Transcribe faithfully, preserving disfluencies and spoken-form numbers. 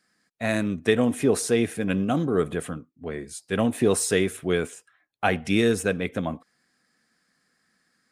and they don't feel safe in a number of different ways. They don't feel safe with ideas that make them uncomfortable.